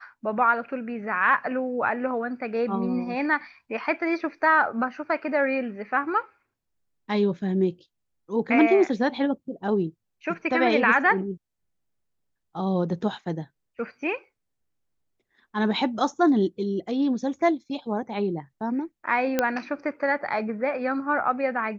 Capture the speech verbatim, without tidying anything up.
بابا على طول بيزعق له وقال له هو انت جايب مين اه. هنا. الحته دي شفتها بشوفها كده ريلز، فاهمه؟ ايوه فهماكي. وكمان في آه مسلسلات حلوه كتير قوي. شفتي بتتابعي كامل ايه بس العدد؟ قولي. اه ده تحفه ده. شفتيه؟ انا بحب اصلا ال... ال... اي مسلسل فيه حوارات عيله، فاهمه؟ ايوه انا شفت الثلاث اجزاء، يا نهار ابيض على